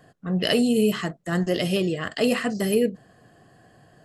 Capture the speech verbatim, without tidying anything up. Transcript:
عند اي حد، عند الاهالي، يعني اي حد هي